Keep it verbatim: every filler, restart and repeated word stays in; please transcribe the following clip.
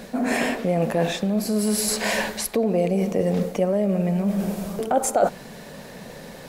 Vienkārši nu, uz, uz stūbiem ir tie lēmumi. Nu, atstāt.